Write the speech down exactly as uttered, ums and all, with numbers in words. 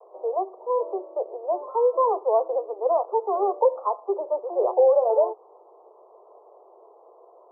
제가 키워줄 수 있는 산성을 좋아하시는 분들은 채소를 꼭 같이 드셔주세요. 올해는